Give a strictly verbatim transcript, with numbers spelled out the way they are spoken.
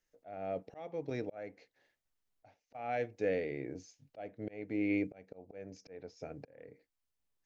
Uh, probably like five days, like maybe like a Wednesday to Sunday.